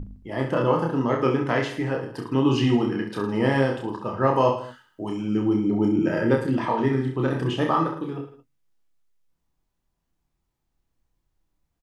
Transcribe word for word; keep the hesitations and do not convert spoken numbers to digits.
يعني أنت أدواتك النهارده اللي أنت عايش فيها التكنولوجي والإلكترونيات والكهرباء وال... وال... والآلات اللي حوالينا دي كلها، أنت مش هيبقى عندك كل ده.